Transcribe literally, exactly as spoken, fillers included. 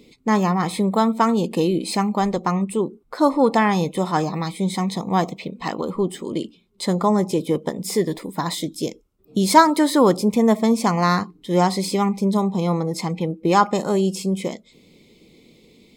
那亚马逊官方也给予相关的帮助，客户当然也做好亚马逊商城外的品牌维护处理，成功的解决本次的突发事件。以上就是我今天的分享啦，主要是希望听众朋友们的产品不要被恶意侵权。